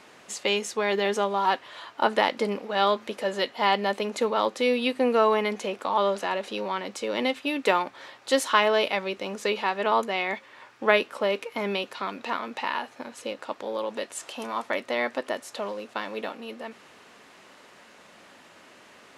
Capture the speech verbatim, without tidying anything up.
His face where there's a lot of that didn't weld because it had nothing to weld to, you can go in and take all those out if you wanted to. And if you don't, just highlight everything so you have it all there. Right click and make compound path. I see a couple little bits came off right there, but that's totally fine. We don't need them.